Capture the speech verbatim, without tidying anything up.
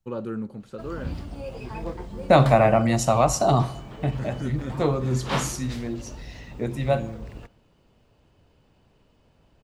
Pulador no computador? Então, cara, era a minha salvação. De todos possíveis. Eu tive a...